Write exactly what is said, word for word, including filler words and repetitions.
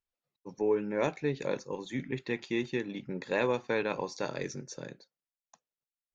Sowohl nördlich als auch südlich der Kirche liegen Gräberfelder aus der Eisenzeit.